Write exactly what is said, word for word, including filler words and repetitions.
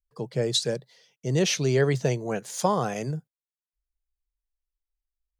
case that initially everything went fine